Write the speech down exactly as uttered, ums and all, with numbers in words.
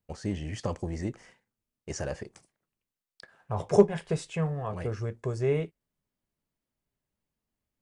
pensé, j'ai juste improvisé et ça l'a fait. Alors, première question euh, que Ouais. je voulais te poser,